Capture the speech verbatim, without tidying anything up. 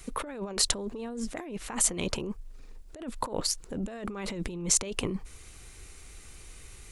A crow once told me I was very fascinating, but of course the bird might have been mistaken.